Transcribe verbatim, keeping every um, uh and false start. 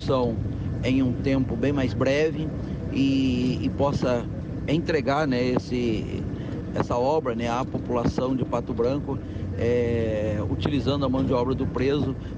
em um tempo bem mais breve e, e possa entregar, né, esse, essa obra, né, à população de Pato Branco, é, utilizando a mão de obra do preso